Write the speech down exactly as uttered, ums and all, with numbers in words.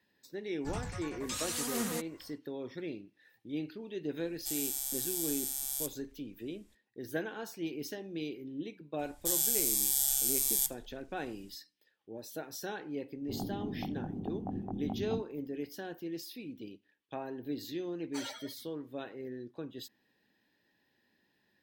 Snelli waqt li l-budget duemila sitta u għoxrin jinkludi diversi miżuri pożittivi, iżda naqas li isemmi l-ikbar problemi li qed jiffaċċja l-pajjiż u staqsa jekk nistgħux ngħidu li ġew indirizzati l-isfidi bħal viżjoni biex tissolva l-konġestjoni.